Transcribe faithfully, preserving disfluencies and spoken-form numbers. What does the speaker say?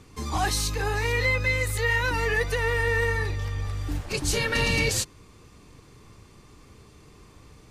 Aşkı elimizle ördük, içime iş